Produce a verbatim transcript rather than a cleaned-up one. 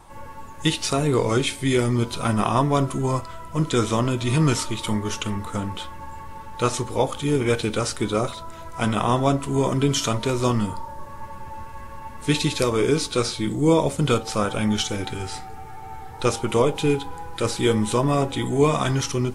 Ich zeige euch, wie ihr mit einer Armbanduhr und der Sonne die Himmelsrichtung bestimmen könnt. Dazu braucht ihr, wer hätte das gedacht, eine Armbanduhr und den Stand der Sonne. Wichtig dabei ist, dass die Uhr auf Winterzeit eingestellt ist. Das bedeutet, dass ihr im Sommer die Uhr eine Stunde